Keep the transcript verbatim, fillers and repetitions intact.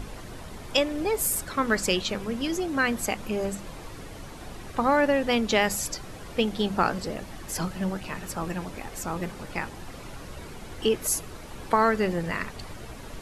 in this conversation, we're using mindset is farther than just thinking positive. It's all going to work out. It's all going to work out. It's all going to work out. It's farther than that.